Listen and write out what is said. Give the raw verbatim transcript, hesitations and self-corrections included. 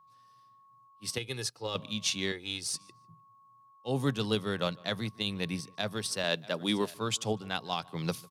He's taken this club each year. He's over-delivered on everything that he's ever said that we were first told in that locker room. The